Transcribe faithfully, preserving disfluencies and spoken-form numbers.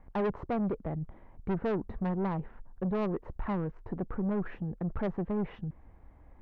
I would spend it then, devote my life and all its powers to the promotion and preservation